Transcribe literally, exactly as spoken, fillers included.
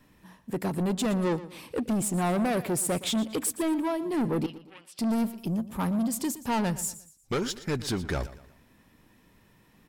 The Governor-General, a Peace in Our Americas section, explained why nobody wants to live in the Prime Minister's palace. Most heads of government